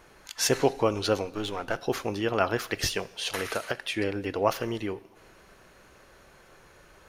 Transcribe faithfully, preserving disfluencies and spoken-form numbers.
C'est pourquoi nous avons besoin d'approfondir la réflexion sur l'état actuel des droits familiaux.